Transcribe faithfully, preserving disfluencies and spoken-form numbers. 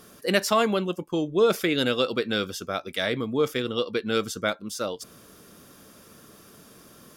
in a time when Liverpool were feeling a little bit nervous about the game and were feeling a little bit nervous about themselves.